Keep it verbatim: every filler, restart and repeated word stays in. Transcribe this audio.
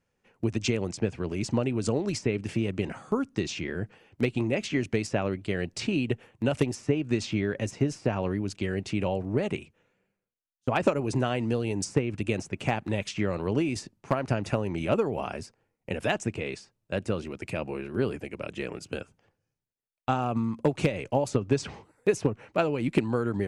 With the Jalen Smith release, money was only saved if he had been hurt this year, making next year's base salary guaranteed. Nothing saved this year as his salary was guaranteed already. So I thought it was nine million dollars saved against the cap next year on release. Primetime telling me otherwise. And if that's the case, that tells you what the Cowboys really think about Jalen Smith. Um, okay, also this this one. By the way, you can murder me